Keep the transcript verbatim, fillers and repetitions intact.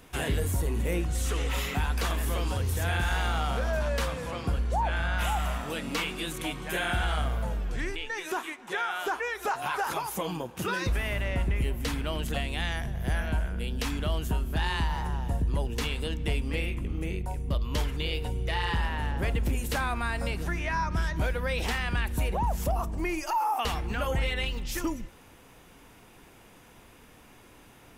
Jealous and hate. I come from a town. I come from a town where niggas get down. Niggas get down. I come from a place. If you don't slang out, then you don't survive. Most niggas they make it, make it, but most niggas die. Read the peace all my niggas. Free all my niggas. Murder rate high in my city. Fuck me up. No, that ain't true.